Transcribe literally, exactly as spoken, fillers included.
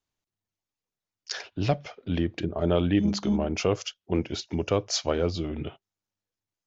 Lapp lebt in einer Lebensgemeinschaft und ist Mutter zweier Söhne.